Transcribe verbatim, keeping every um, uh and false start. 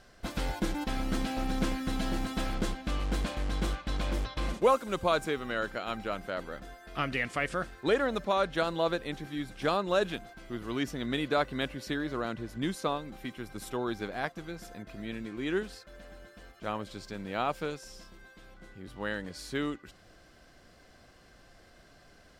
Welcome to Pod Save America. I'm John Favreau. I'm Dan Pfeiffer. Later in the pod, John Lovett interviews John Legend, who's releasing a mini documentary series around his new song that features the stories of activists and community leaders. John was just in the office. He was wearing a suit.